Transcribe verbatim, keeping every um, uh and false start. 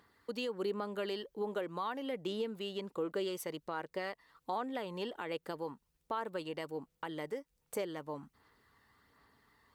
புதிய உரிமங்களில் உங்கள் மாநில டிஎம்வியின் கொள்கையை சரிபார்க்க ஆன்லைனில் அழைக்கவும், பார்வையிடவும் அல்லது செல்லவும்.